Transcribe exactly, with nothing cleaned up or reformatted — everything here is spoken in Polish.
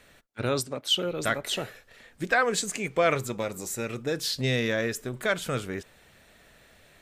Raz, dwa, trzy, raz, tak. dwa, trzy. Witamy wszystkich bardzo, bardzo serdecznie. Ja jestem Karczmarz.